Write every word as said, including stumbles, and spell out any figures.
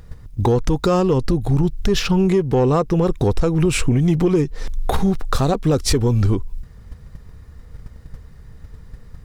গতকাল অত গুরুত্বের সঙ্গে বলা তোমার কথাগুলো শুনিনি বলে খুব খারাপ লাগছে বন্ধু।